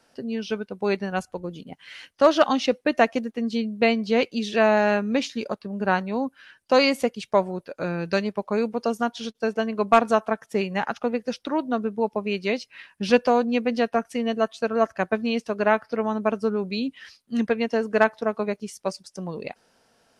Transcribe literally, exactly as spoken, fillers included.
niż żeby to było jeden raz po godzinie. To, że on się pyta, kiedy ten dzień będzie i że myśli o tym graniu, to jest jakiś powód do niepokoju, bo to znaczy, że to jest dla niego bardzo atrakcyjne, aczkolwiek też trudno by było powiedzieć, że to nie będzie atrakcyjne dla czterolatka. Pewnie jest to gra, którą on bardzo lubi, pewnie to jest gra, która go w jakiś sposób stymuluje.